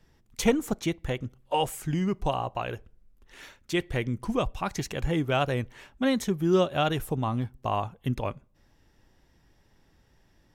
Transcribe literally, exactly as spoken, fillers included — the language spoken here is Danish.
Tænd for jetpacken og flyve på arbejde. Jetpacken kunne være praktisk at have i hverdagen, men indtil videre er det for mange bare en drøm.